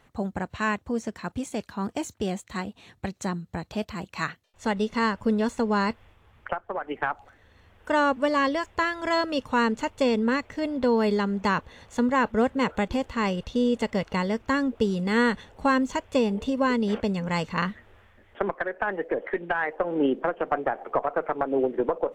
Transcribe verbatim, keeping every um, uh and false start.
พงษ์ประภาสผู้สื่อข่าวพิเศษของ เอส บี เอส ไทยประจำประเทศไทยค่ะสวัสดีค่ะคุณยศวัฒน์ครับสวัสดีครับกรอบเวลาเลือกตั้งเริ่มมีความชัดเจนมากขึ้นโดยลำดับสำหรับรถแมพประเทศไทยที่จะเกิดการเลือกตั้งปีหน้าความชัดเจนที่ว่านี้เป็นอย่างไรคะสำหรับการเลือกตั้งจะเกิดขึ้นได้ต้องมีพระราชบัญญัติประกอบรัฐธรรมนูญหรือว่ากฎ